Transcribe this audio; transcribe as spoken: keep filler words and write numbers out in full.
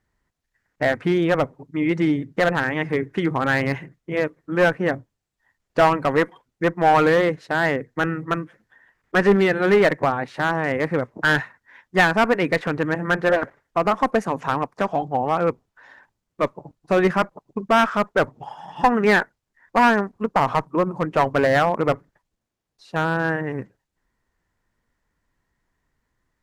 แต่พี่ก็แบบมีวิธีแก้ปัญหาไงคือพี่อยู่หอในไงพี่ก็เลือกที่จะจองกับเว็บเว็บมอลเลยใช่มันมันมันจะมีรายละเอียดกว่าใช่ก็คือแบบอ่ะอย่างถ้าเป็นเอกชนใช่ไหมมันจะแบบเราต้องเข้าไปสอบถามกับเจ้าของหอว่าเออแบบสวัสดีครับคุณป้าครับแบบห้องเนี้ยว่างหรือเปล่าครับหรือว่ามีคนจองไปแล้วหรือแบบใช่